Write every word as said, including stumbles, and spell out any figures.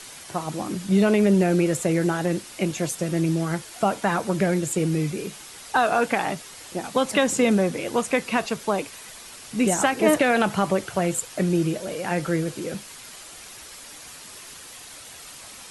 problem. You don't even know me to say you're not in, interested anymore. Fuck that. We're going to see a movie. Oh, okay. Yeah. Let's go see a movie. Let's go catch a flick. The yeah, second... Let's go in a public place immediately. I agree with you.